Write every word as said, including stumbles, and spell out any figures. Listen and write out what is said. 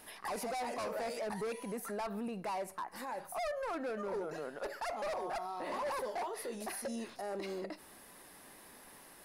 I should go and confess and break this lovely guy's heart. heart. Oh, no, no, no, no, no, no. no. Uh, also, also, you see, um,